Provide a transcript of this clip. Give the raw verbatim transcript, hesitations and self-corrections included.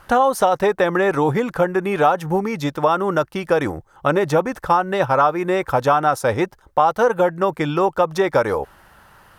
મરાઠાઓ સાથે તેમણે રોહિલખંડની રાજભૂમિ જીતવાનું નક્કી કર્યું અને ઝબિત ખાનને હરાવીને ખજાના સહિત પાથરગઢનો કિલ્લો કબજે કર્યો.